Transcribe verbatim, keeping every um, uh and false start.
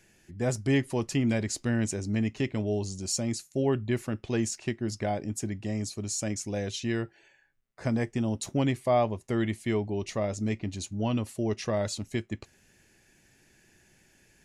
That's big for a team that experienced as many kicking woes as the Saints. Four different place kickers got into the games for the Saints last year, connecting on twenty-five of thirty field goal tries, making just one of four tries from fifty.